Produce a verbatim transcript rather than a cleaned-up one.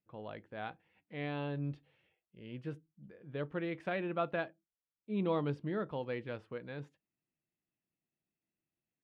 like that. And he just, they're pretty excited about that enormous miracle they just witnessed.